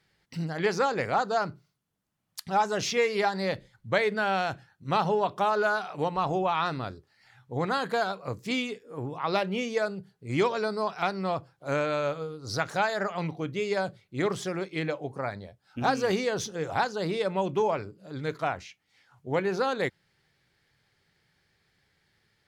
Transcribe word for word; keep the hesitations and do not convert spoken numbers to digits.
لذلك هذا هذا الشيء يعني بين ما هو قال وما هو عمل. هناك في علنيا يعلن أن ذخائر عنقودية يرسل إلى أوكرانيا. هذا هي هذا هي موضوع النقاش. ولذلك